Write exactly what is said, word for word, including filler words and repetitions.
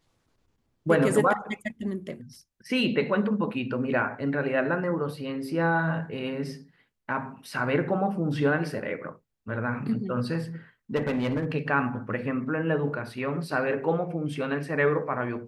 ¿De Bueno, qué te se voy trata a- exactamente? sí, te cuento un poquito. Mira, en realidad la neurociencia es a- saber cómo funciona el cerebro, ¿verdad? Ujú. Entonces, dependiendo en qué campo, por ejemplo, en la educación, saber cómo funciona el cerebro para yo